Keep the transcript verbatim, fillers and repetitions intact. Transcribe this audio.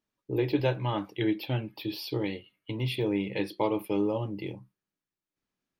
Later that month he returned to Surrey, initially as part of a loan deal.